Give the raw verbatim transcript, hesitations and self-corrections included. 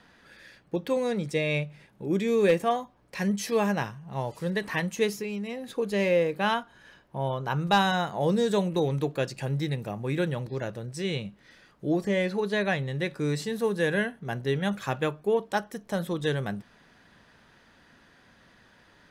보통은 이제 의류에서 단추 하나, 어, 그런데 단추에 쓰이는 소재가 어, 난방 어느 정도 온도까지 견디는가 뭐 이런 연구라든지, 옷에 소재가 있는데 그 신소재를 만들면 가볍고 따뜻한 소재를 만들